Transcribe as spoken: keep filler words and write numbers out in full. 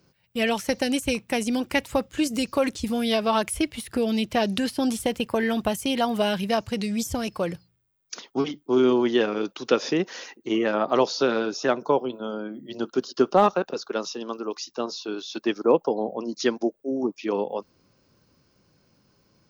Et alors, cette année, c'est quasiment quatre fois plus d'écoles qui vont y avoir accès, puisqu'on était à deux cent dix-sept écoles l'an passé, et là, on va arriver à près de huit cents écoles. Oui, oui, oui, euh, tout à fait. Et euh, alors, c'est, c'est encore une, une petite part, hein, parce que l'enseignement de l'occitan se, se développe, on, on y tient beaucoup, et puis on, on